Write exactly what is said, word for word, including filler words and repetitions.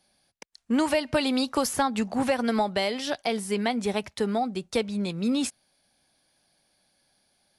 Nouvelle polémique au sein du gouvernement belge. Elles émanent directement des cabinets ministériels.